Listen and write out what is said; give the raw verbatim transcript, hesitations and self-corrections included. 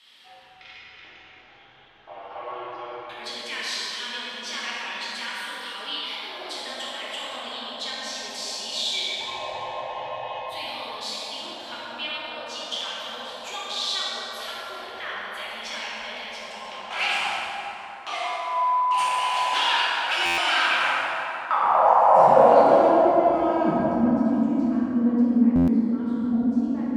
好，他们这而这个驾驶他没有停下来，反而是加速逃逸，但过程当中还撞到了一名张姓的骑士。最后呢，是一路狂飙国际长，最后是撞上了仓库的大门，再停下来回看小状况。